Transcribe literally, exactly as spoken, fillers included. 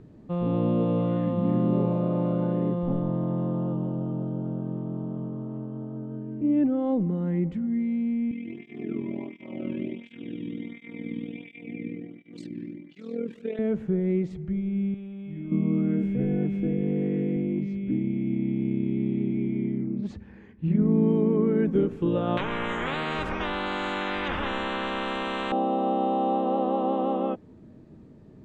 In all my dreams, your fair face beams, your fair face beams. You're the flower of my